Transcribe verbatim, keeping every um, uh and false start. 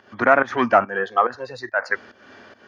L'estructura resultant de les noves necessitats econòmiques